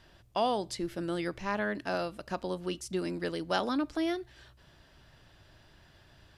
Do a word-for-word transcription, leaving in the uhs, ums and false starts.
all too familiar pattern of a couple of weeks doing really well on a plan,